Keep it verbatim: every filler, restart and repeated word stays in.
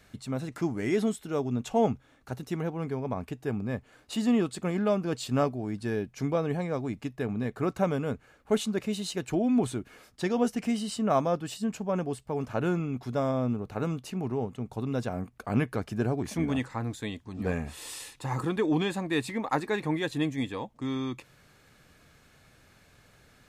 있지만 사실 그 외의 선수들하고는 처음 같은 팀을 해보는 경우가 많기 때문에 시즌이 어쨌거나 일 라운드가 지나고 이제 중반으로 향해 가고 있기 때문에 그렇다면은 훨씬 더 케이씨씨가 좋은 모습. 제가 봤을 때 케이씨씨는 아마도 시즌 초반의 모습하고는 다른 구단으로 다른 팀으로 좀 거듭나지 않, 않을까 기대를 하고 있습니다. 충분히 가능성이 있군요. 네. 자, 그런데 오늘 상대 지금 아직까지 경기가 진행 중이죠. 그